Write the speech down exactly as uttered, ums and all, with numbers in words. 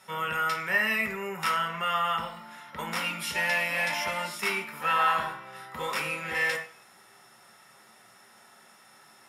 עולמנו המר, אומרים שיש עוד תקווה, קוראים ל...